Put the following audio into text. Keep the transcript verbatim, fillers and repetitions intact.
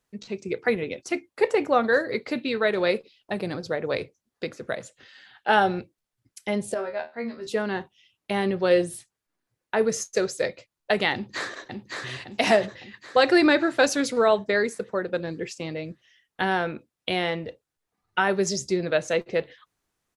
take to get pregnant again. It could take longer. It could be right away. Again, it was right away. Big surprise. Um, and so I got pregnant with Jonah and was, I was so sick again. And luckily my professors were all very supportive and understanding. Um, and I was just doing the best I could.